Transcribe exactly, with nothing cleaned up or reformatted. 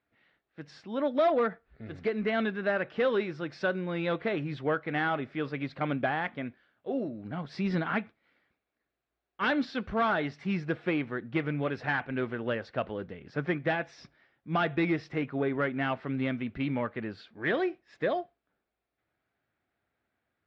If it's a little lower, mm. if it's getting down into that Achilles, like suddenly, okay, he's working out, he feels like he's coming back, and, oh, no, season, I, I'm surprised he's the favorite given what has happened over the last couple of days. I think that's my biggest takeaway right now from the M V P market is, really? Still?